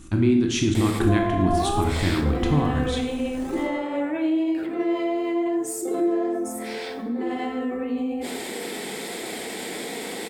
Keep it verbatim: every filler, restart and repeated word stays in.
I mean that she is not connecting with the Spy family ties. Merry Christmas, Merry